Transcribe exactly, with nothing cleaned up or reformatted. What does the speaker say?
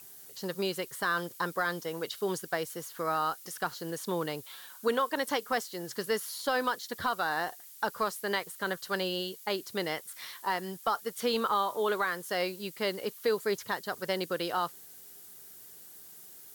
of music, sound and branding, which forms the basis for our discussion this morning. We're not going to take questions because there's so much to cover across the next kind of twenty-eight minutes. Um, but the team are all around, so you can feel free to catch up with anybody after.